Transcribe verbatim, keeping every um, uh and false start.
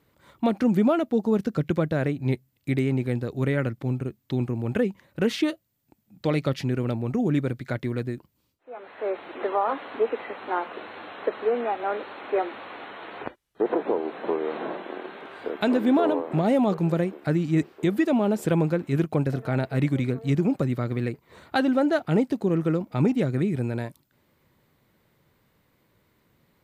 மற்றும் விமான போக்குவரத்து கட்டுப்பாட்டு அறை இடையே நிகழ்ந்த உரையாடல் போன்று தோன்றும் ஒன்றை ரஷ்ய தொலைக்காட்சி நிறுவனம் ஒன்று ஒளிபரப்பி காட்டியுள்ளது. அந்த விமானம் மாயமாகும் வரை அது எவ்விதமான சிரமங்கள் எதிர்கொண்டதற்கான அறிகுறிகள் எதுவும் பதிவாகவில்லை. அதில் வந்த அனைத்து குரல்களும் அமைதியாகவே இருந்தன.